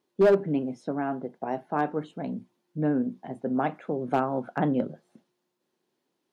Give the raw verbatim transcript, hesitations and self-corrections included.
The opening is surrounded by a fibrous ring known as the mitral valve annulus.